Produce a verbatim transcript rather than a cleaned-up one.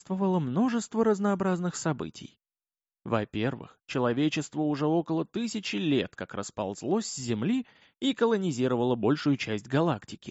предшествовало множество разнообразных событий. Во-первых, человечество уже около тысячи лет как расползлось с Земли и колонизировало большую часть галактики.